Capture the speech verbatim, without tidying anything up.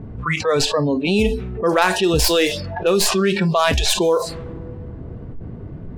free throws from LaVine. Miraculously, those three combined to score